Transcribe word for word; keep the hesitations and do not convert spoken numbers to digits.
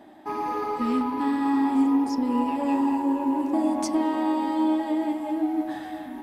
Reminds me of the time